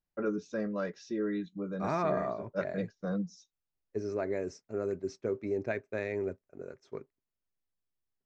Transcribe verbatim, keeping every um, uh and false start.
part of the same like series within a series, Oh, if that okay. makes sense. Is this like a, another dystopian type thing? That that's what